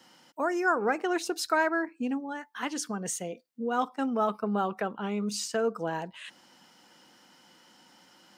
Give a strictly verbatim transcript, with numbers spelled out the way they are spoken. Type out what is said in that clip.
or you're a regular subscriber, you know what? I just want to say welcome, welcome, welcome. I am so glad